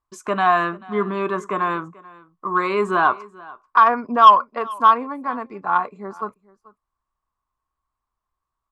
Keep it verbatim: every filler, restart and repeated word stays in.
just gonna, your mood is gonna raise up. I'm, no, it's not even gonna be that. Here's what,